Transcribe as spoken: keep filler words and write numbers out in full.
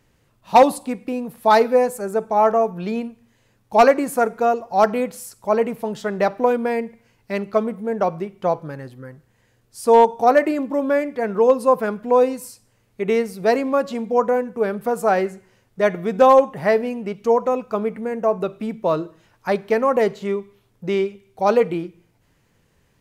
housekeeping, five S as a part of lean, quality circle, audits, quality function deployment and commitment of the top management. So, quality improvement and roles of employees, it is very much important to emphasize that without having the total commitment of the people, I cannot achieve the quality.